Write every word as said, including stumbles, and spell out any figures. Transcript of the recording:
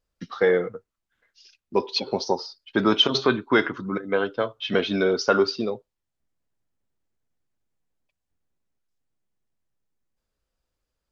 tu ferais euh, dans toutes circonstances? Tu fais d'autres choses, toi, du coup, avec le football américain? J'imagine euh, salle aussi, non?